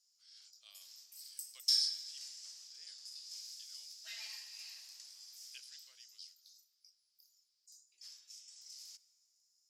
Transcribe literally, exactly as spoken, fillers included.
Um, but most of the people that were there, you know, everybody was